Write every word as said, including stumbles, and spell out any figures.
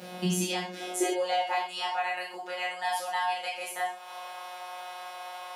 Vigía, según la alcaldía, para recuperar una zona verde que está